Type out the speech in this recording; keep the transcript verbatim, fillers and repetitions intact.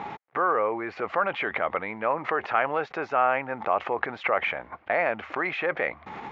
Burrow is a furniture company known for timeless design and thoughtful construction, and free shipping.